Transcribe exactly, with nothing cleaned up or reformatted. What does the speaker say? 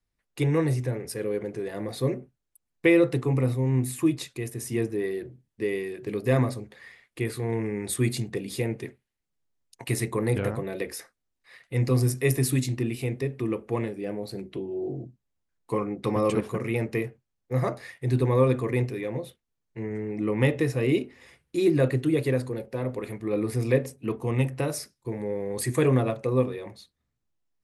que no necesitan ser obviamente de Amazon, pero te compras un Switch, que este sí es de, de, de los de Amazon, que es un Switch inteligente que se conecta Ya. con Alexa. Entonces, este switch inteligente tú lo pones, digamos, en tu con tomador de Enchufe. corriente, ajá, en tu tomador de corriente, digamos, mm, lo metes ahí y lo que tú ya quieras conectar, por ejemplo, las luces L E Ds, lo conectas como si fuera un adaptador, digamos.